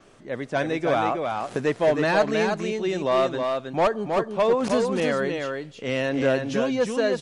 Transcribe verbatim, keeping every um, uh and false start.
Every time, Every they, go time out, they go out, that they fall they madly, fall madly and deeply in love. And Martin, Martin proposes, proposes marriage, marriage and, uh, and uh, Julia, Julia says,